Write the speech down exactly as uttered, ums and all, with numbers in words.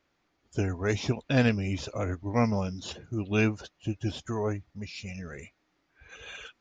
Their racial enemies are gremlins who live to destroy machinery.